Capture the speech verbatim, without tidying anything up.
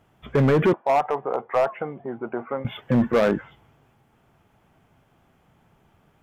A major part of the attraction is the difference in price.